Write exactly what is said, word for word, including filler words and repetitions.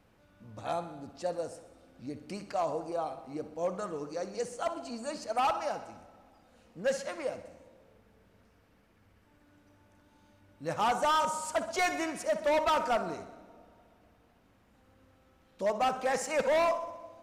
भंग, चरस, ये टीका हो गया, ये पाउडर हो गया, ये सब चीजें शराब में आती है, नशे में आती है। लिहाजा सच्चे दिल से तौबा कर ले। तौबा कैसे हो?